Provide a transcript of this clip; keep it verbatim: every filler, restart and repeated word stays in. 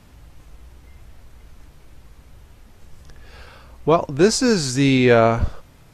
Well, this is the uh,